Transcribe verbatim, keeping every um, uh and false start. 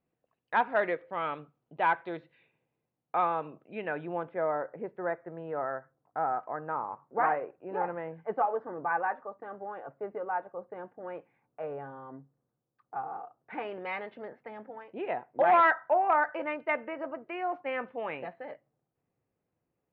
I've heard it from doctors. Um, you know, you want your hysterectomy or uh, or no, right? Like, you know yeah. what I mean? It's always from a biological standpoint, a physiological standpoint, a um, uh, pain management standpoint. Yeah, right? or or it ain't that big of a deal standpoint. That's it.